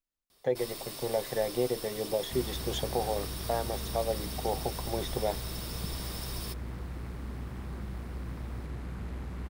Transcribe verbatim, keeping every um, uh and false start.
Tegelikult tuleks reageerida juba süüdistuse puhul, vähemalt avaliku hukkamõistuga.